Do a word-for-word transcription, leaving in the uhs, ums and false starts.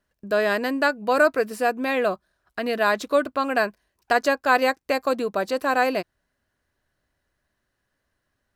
दयानंदाक बरो प्रतिसाद मेळ्ळो आनी राजकोट पंगडान ताच्या कार्याक तेंको दिवपाचें थारायलें.